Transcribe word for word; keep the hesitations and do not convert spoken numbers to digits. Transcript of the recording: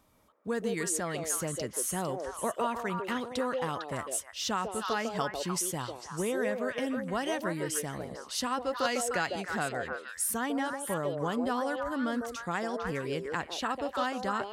Whether you're selling scented soap or offering outdoor outfits, Shopify helps you sell. Wherever and whatever you're selling, Shopify's got you covered. Sign up for a one dollar per month trial period at shopify dot com.